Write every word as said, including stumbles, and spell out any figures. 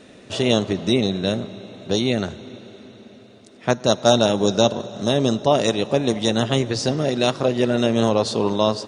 شيئا في الدين إلا بينه، حتى قال أبو ذر: ما من طائر يقلب جناحيه في السماء إلا أخرج لنا منه رسول الله